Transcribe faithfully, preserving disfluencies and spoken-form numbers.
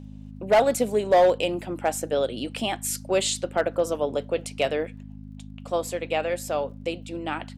relatively low in compressibility. You can't squish the particles of a liquid together, closer together, so they do not